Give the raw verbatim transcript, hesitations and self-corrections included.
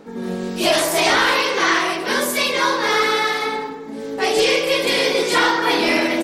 He'll say, are you married? We'll say no, man. But you can do the job when you're